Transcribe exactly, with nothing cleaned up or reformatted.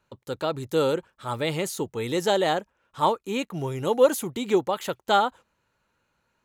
सप्तकाभितर हांवें हें सोंपयलें जाल्यार हांव एक म्हयनोभर सुटी घेवपाक शकतां.